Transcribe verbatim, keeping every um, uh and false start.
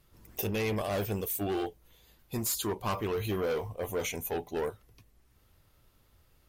The name Ivan the Fool hints to a popular hero of Russian folklore.